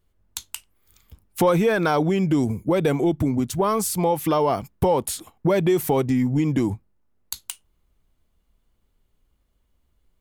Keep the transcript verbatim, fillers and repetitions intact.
For here na window wey dem open with one small flower pot wey dey for the window.